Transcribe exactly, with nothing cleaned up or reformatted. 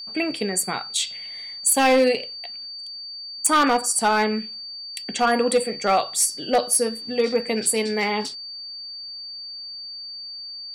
blinking as much. So time after time, trying all different drops, lots of lubricants in there.